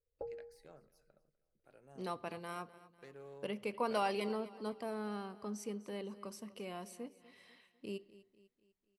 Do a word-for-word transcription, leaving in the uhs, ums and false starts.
cualquier acción, o sea, para nada. No, para nada. Pero Pero es que cuando claro, alguien no, no está consciente de las cosas que hace y